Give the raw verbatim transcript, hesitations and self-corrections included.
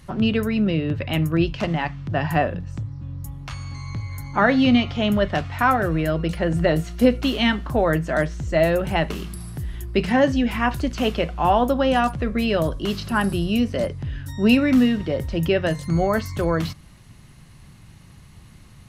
don't need to remove and reconnect the hose. Our unit came with a power reel because those fifty amp cords are so heavy. Because you have to take it all the way off the reel each time to use it, we removed it to give us more storage.